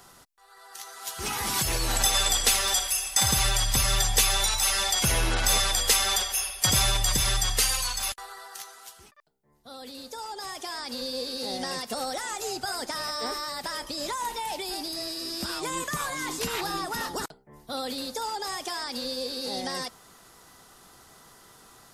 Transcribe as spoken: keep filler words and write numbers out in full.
Oli to